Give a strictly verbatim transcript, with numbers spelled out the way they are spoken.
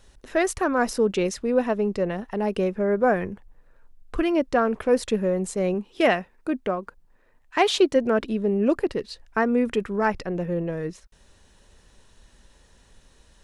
The first time I saw Jess, we were having dinner, and I gave her a bone, putting it down close to her and saying, "Here, good dog." As she did not even look at it, I moved it right under her nose.